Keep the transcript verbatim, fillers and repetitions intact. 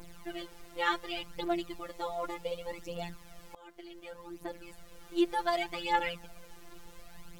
രാത്രി എട്ട് മണിക്ക് കൊടുത്ത ഓർഡർ ഡെലിവറി ചെയ്യാൻ ഹോട്ടലിന്റെ റൂം സർവീസ് ഇതുവരെ തയ്യാറായിട്ടില്ല.